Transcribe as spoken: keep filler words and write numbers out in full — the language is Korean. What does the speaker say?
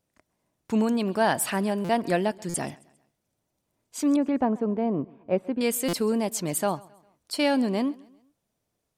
부모님과 사 년간 연락두절. 십육 일 방송된 에스비에스 좋은 아침에서 최현우는